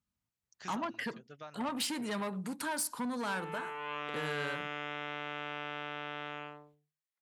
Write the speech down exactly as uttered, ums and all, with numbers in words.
Kız Ama kı anlatıyordu, ben ama bir şey diyeceğim, bak bu tarz konularda, eee